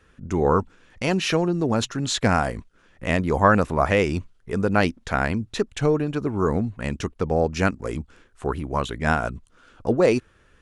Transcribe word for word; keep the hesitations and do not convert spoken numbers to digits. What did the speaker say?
Dor, and shone in the western sky, and Yoharneth Lahai, in the night time, tiptoed into the room, and took the ball gently, for he was a god, away,